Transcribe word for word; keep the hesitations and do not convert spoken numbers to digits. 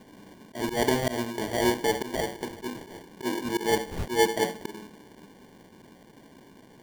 On the other hand, the Harry Potter life